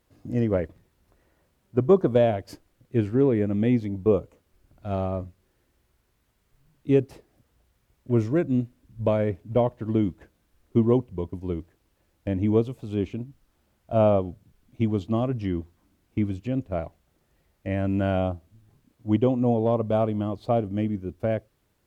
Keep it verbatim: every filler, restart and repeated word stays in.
Anyway, the book of Acts is really an amazing book. Uh, it was written by Doctor Luke, who wrote the book of Luke. And he was a physician. Uh, he was not a Jew. He was Gentile. And uh, we don't know a lot about him outside of maybe the fact